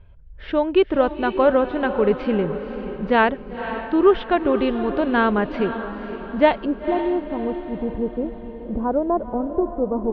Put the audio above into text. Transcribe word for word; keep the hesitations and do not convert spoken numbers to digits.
সঙ্গীত রত্নাকর রচনা করেছিলেন, যার তুরুস্কা টোডির মতো নাম আছে, যা ইসলামীয় সংস্কৃতি থেকে ধারণার অন্তঃপ্রবাহ